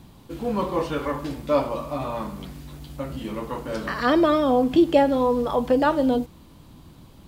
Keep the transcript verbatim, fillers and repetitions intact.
Como você racontava aqui, no café? Ah, ma, qui ken an, an penave